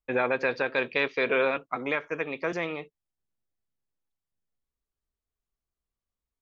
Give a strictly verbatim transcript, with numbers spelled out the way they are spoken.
ज्यादा चर्चा करके फिर अगले हफ्ते तक निकल जाएंगे।